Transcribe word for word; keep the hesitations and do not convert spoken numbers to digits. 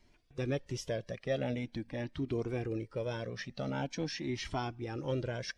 De megtiszteltek jelenlétükkel Tudor Veronika városi tanácsos és Fábián András